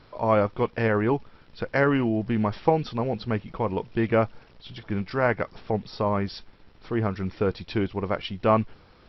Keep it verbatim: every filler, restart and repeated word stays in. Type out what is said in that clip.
I, I've got Arial. So Arial will be my font, and I want to make it quite a lot bigger. So just going to drag up the font size. three hundred thirty-two is what I've actually done.